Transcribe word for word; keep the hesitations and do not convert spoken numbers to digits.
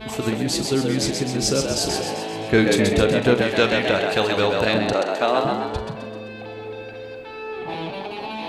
For the use of their music in this episode, go to w w w dot kelly bell band dot com